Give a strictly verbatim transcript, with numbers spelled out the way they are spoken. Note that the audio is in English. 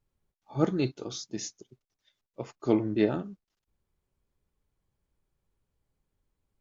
Hornitos District of Columbia.